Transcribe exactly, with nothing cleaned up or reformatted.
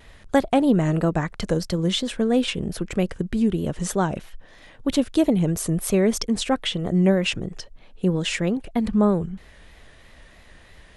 Let any man go back to those delicious relations which make the beauty of his life, which have given him sincerest instruction and nourishment. He will shrink and moan.